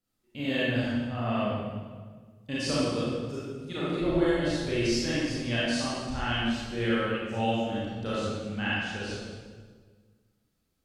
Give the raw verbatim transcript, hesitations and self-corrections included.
in um in some of the, the you know the awareness based things, and yet sometimes their involvement doesn't match, does it?